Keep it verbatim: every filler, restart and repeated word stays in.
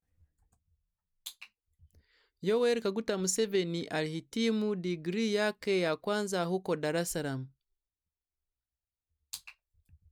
Yoweri Kaguta Museveni alihitimu degree yake ya kwanza huko Dar es Salaam.